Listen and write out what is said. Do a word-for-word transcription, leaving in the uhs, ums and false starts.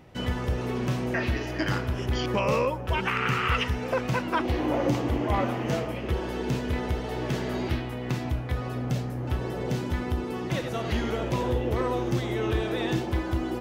It's a beautiful world we live in.